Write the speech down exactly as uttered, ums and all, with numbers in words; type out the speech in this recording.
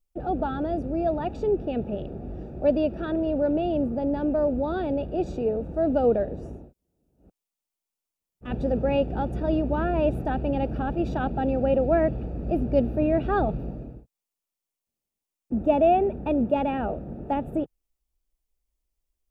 Obama's re-election campaign, where the economy remains the number one issue for voters. After the break, I'll tell you why stopping at a coffee shop on your way to work is good for your health. Get in and get out. That's the